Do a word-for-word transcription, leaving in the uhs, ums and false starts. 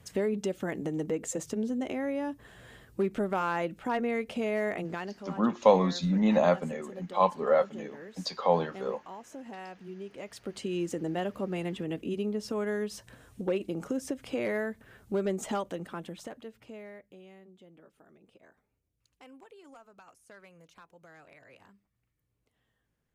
It's very different than the big systems in the area. We provide primary care and gynecological The route follows Union Avenue and Poplar Avenue into Collierville. We also have unique expertise in the medical management of eating disorders, weight-inclusive care, women's health and contraceptive care, and gender-affirming care. And what do you love about serving the Chapel Borough area?